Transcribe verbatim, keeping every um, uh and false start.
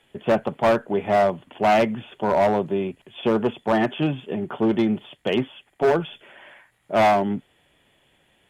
It's at the park. We have flags for all of the service branches, including Space Force. Um,